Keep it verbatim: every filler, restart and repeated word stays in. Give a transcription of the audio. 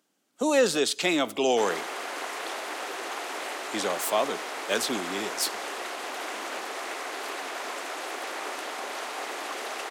Who is this King of glory? He's our Father. That's who he is.